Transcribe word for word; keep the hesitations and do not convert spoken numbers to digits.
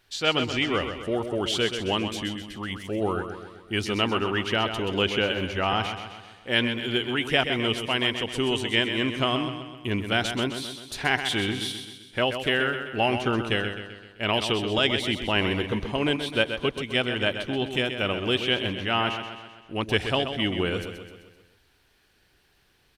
seven zero, four four six, one two three four is the number to reach out to Alicia and Josh. And the, recapping those financial tools again: income, investments, taxes, healthcare, long-term care, and also legacy planning. The components that put together that toolkit that Alicia and Josh want to help you with.